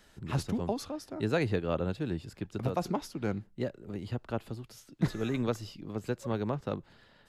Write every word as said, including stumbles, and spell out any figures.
Hast du Form. Ausraster? Ja, sage ich ja gerade, natürlich. Es gibt Aber was machst du denn? Ja, ich habe gerade versucht, das zu überlegen, was ich was das letzte Mal gemacht habe.